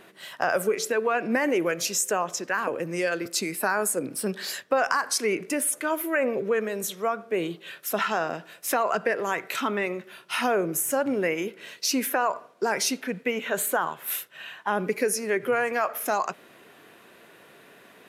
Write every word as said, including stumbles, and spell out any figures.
uh, of which there weren't many when she started out in the early two thousands. And, but actually, discovering women's rugby for her felt a bit like coming home. Suddenly, she felt like she could be herself, um, because, you know, growing up felt